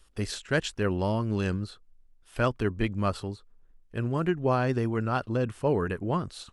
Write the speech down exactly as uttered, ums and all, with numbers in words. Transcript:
They stretched their long limbs, felt their big muscles, and wondered why they were not led forward at once.